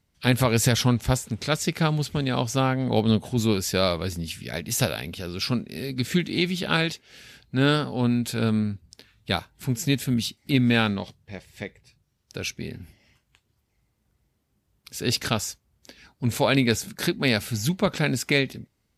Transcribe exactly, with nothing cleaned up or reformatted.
Einfach ist ja schon fast ein Klassiker, muss man ja auch sagen. Robinson Crusoe ist ja, weiß ich nicht, wie alt ist das eigentlich? Also schon äh, gefühlt ewig alt, ne? Und ähm, ja, funktioniert für mich immer noch perfekt, das Spiel. Ist echt krass. Und vor allen Dingen, das kriegt man ja für super kleines Geld